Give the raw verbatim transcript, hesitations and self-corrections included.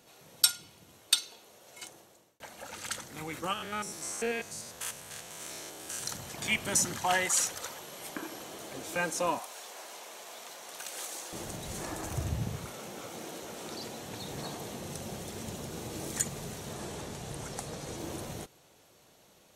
And we brought this to keep this in place and fence off.